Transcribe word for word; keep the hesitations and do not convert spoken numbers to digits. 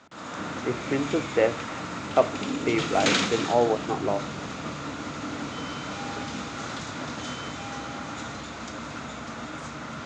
If Prince's death helped save lives, then all was not lost.